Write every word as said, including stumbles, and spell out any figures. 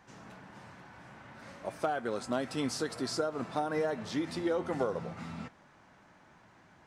A fabulous nineteen sixty-seven Pontiac G T O convertible.